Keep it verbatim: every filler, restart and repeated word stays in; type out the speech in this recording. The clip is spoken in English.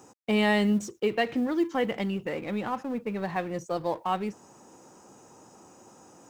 And it, that can really play to anything. I mean, often we think of a heaviness level, obviously